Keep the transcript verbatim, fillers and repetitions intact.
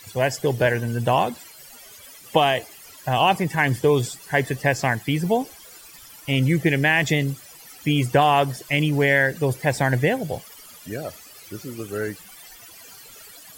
So that's still better than the dog. But uh, oftentimes those types of tests aren't feasible. And you can imagine these dogs anywhere those tests aren't available. Yeah, this is a very